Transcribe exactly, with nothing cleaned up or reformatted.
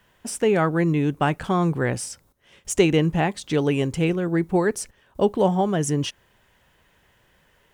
they are renewed by Congress. State Impact's Jillian Taylor reports Oklahoma's in